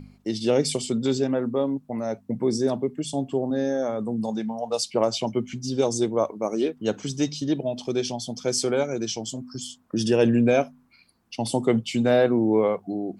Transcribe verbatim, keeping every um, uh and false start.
Et je dirais que sur ce deuxième album qu'on a composé un peu plus en tournée, euh, donc dans des moments d'inspiration un peu plus divers et variés, il y a plus d'équilibre entre des chansons très solaires et des chansons plus, je dirais, lunaires. Chansons comme Tunnel ou, euh, ou,